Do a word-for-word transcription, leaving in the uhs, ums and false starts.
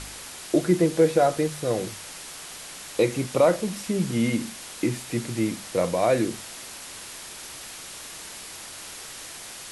O que tem que prestar atenção é que para conseguir esse tipo de trabalho,